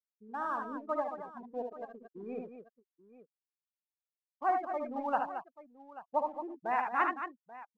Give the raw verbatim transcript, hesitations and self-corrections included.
หน้านี้ก็ยังทำตัวปกติดีให้ไปดูล่ะว่าคุณแบบนั้นแบบ